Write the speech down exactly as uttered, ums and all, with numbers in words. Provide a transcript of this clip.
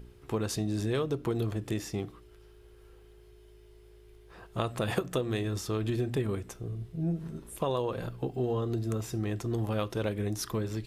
por assim dizer, ou depois de noventa e cinco? Ah tá, eu também, eu sou de oitenta e oito. Falar o, o, o ano de nascimento não vai alterar grandes coisas aqui.